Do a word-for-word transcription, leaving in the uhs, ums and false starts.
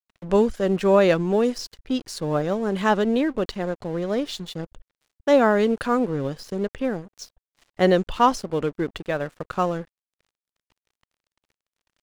Both enjoy a moist peat soil and have a near botanical relationship. They are incongruous in appearance, and impossible to group together for color.